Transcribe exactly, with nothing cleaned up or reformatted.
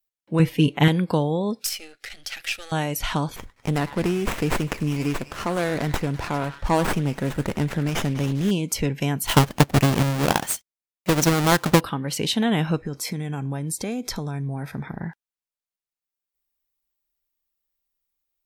with the end goal to contextualize health inequities facing communities of color and to empower policymakers with the information they need to advance health equity in the U S. It was a remarkable conversation, and I hope you'll tune in on Wednesday to learn more from her.